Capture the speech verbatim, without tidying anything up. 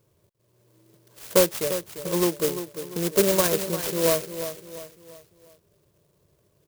Соки, глупый, не понимаешь ничего.